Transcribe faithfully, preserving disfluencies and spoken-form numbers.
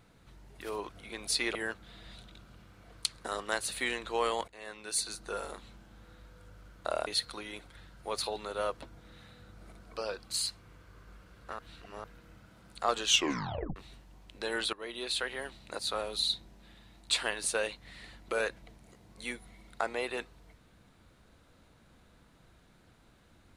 You'll you can see it here. Um, that's the fusion coil, and this is the uh, basically what's holding it up. But uh, I'll just show you. There's a radius right here. That's what I was trying to say. But you, I made it